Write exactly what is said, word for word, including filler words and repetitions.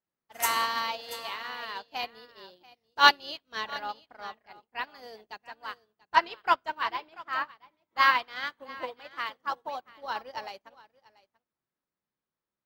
ไรอ่าแค่นี้เองตอนนี้มาร้องพร้อมกันอีกครั้งหนึ่งกับจังหวะตอนนี้ปรบจังหวะได้ไหมคะได้นะคุณครูไม่ทานข้าวโพดคั่วหรืออะไรทั้ง